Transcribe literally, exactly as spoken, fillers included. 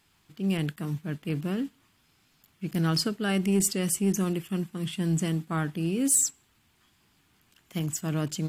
and comfortable. We can also apply these dresses on different functions and parties. Thanks for watching.